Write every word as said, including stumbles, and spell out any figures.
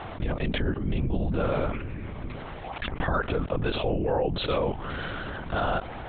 you know, intermingled uh, part of, of this whole world. So uh,